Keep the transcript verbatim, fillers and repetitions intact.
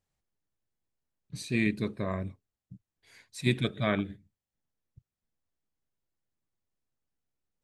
Sí, total. Sí, total.